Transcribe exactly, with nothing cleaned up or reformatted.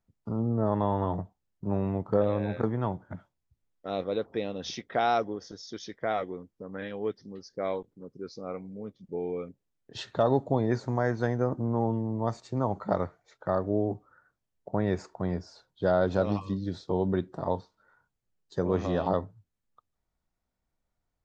Não, não, não. Nu- Nunca, nunca vi não, cara. Ah, vale a pena. Chicago, você assistiu Chicago? Também é outro musical com uma trilha sonora muito boa. Chicago eu conheço, mas ainda não, não assisti não, cara. Chicago conheço, conheço. Já, já vi Aham, vídeos sobre e tal, que aham. elogiavam.